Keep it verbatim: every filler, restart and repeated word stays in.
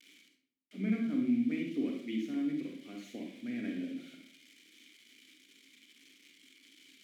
ไม่ต้องทำไม่ตรวจวีซ่าไม่ตรวจพาสปอร์ตไม่อะไรเลยนะครับ